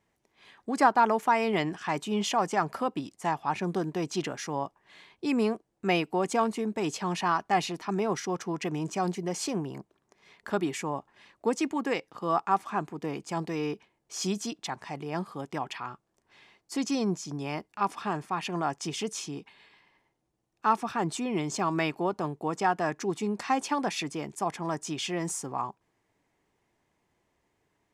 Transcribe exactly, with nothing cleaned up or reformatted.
五角大楼发言人海军少将科比在华盛顿对记者说，一名美国将军被枪杀，但是他没有说出这名将军的姓名。科比说，国际部队和阿富汗部队将对袭击展开联合调查。最近几年，阿富汗发生了几十起阿富汗军人向美国等国家的驻军开枪的事件，造成了几十人死亡。